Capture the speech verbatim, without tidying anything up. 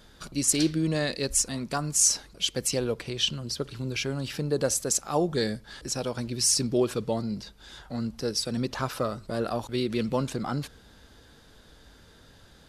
Die Seebühne jetzt eine ganz spezielle Location und ist wirklich wunderschön. Und ich finde, dass das Auge ist halt auch ein gewisses Symbol für Bond. Und das ist so eine Metapher, weil auch wie, wie ein Bond-Film anfängt.